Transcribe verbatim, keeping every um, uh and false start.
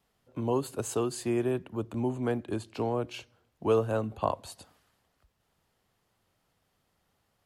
Most associated with the movement is Georg Wilhelm Pabst.